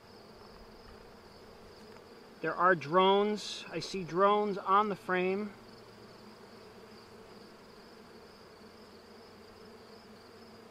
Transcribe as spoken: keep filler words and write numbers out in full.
There are drones. I see drones on the frame.